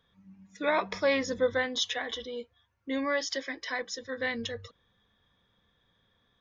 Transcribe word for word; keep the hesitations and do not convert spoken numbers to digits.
Throughout plays of revenge tragedy, numerous different types of revenge are played.